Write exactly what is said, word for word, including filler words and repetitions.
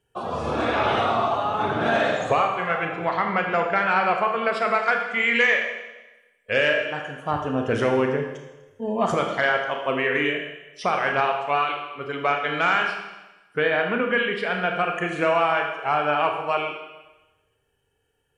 فاطمة بنت محمد لو كان هذا فضل لسبقتك إليه، إيه لكن فاطمة تزوجت وأخذت حياتها الطبيعية، صار عندها أطفال مثل باقي الناس. فمنو قال لك أن ترك الزواج هذا أفضل؟